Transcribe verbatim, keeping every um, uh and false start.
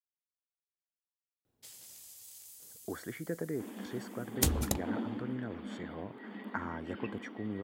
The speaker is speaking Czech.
Uslyšíte tedy tři skladby od Jana Antonína Lussiho a jako tečku